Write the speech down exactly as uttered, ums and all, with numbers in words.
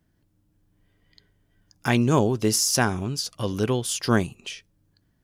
I know this sounds a little strange,